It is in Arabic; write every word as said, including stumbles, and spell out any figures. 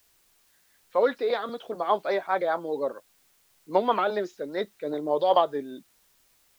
فقلت ايه يا عم ادخل معاهم في اي حاجه يا عم واجرب. المهم يا معلم استنيت، كان الموضوع بعد ال...